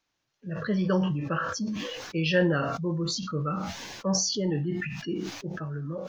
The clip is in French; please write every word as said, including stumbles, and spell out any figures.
La présidente du parti est Jana Bobošíková, ancienne députée au Parlement